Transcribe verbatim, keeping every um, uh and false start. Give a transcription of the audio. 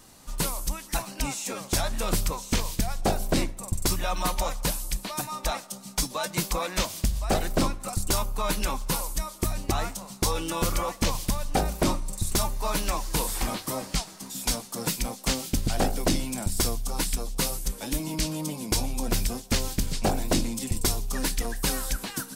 Akishoja losko, tula mabota, ata tubadi kolo, aritoka snoko noko, ay onoroko, snoko noko, snoko, snoko snoko, alito bina soko soko, alingi mingi mingi mongo na ndoto, mwana njili njili toko toko.